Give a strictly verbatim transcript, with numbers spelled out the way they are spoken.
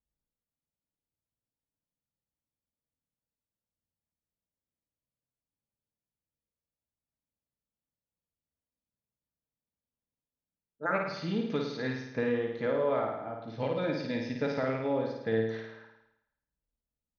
Claro que sí, pues este quedo a, a tus órdenes si necesitas algo, este